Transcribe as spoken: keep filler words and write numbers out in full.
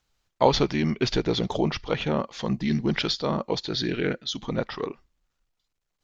Außerdem ist er der Synchronsprecher von Dean Winchester aus der Serie Supernatural.